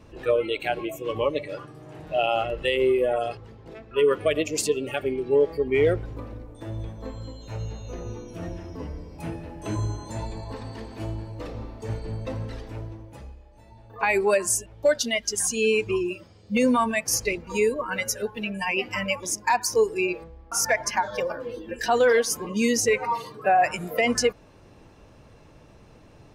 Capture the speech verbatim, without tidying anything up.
in the Academy Philharmonica, uh, they, uh, they were quite interested in having the world premiere. I was fortunate to see the new Momex debut on its opening night, and it was absolutely spectacular. The colors, the music, the inventive